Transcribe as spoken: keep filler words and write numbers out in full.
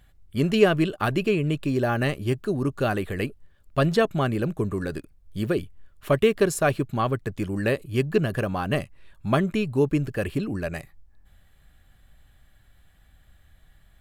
இந்தியாவில் அதிக எண்ணிக்கையிலான எஃகு உருக்கு ஆலைகளை பஞ்சாப் மாநிலம் கொண்டுள்ளது, இவை ஃபடேகர் சாஹிப் மாவட்டத்தில் உள்ள எஃகு நகரமான மண்டி கோபிந்த்கரில் உள்ளன.